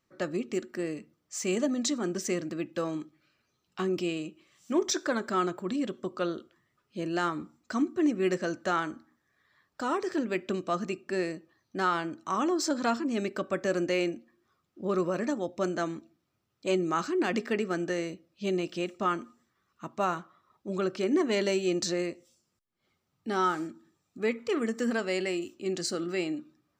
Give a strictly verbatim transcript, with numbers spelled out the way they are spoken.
வீட்டிற்கு சேதமின்றி வந்து சேர்ந்து விட்டோம். அங்கே நூற்றுக்கணக்கான குடியிருப்புகள், எல்லாம் கம்பெனி வீடுகள்தான். காடுகள் வெட்டும் பகுதிக்கு நான் ஆலோசகராக நியமிக்கப்பட்டிருந்தேன். ஒரு வருட ஒப்பந்தம். என் மகன் அடிக்கடி வந்து என்னை கேட்பான், அப்பா உங்களுக்கு என்ன வேலை என்று. நான் வெட்டி விடுத்துகிற வேலை என்று சொல்வேன்.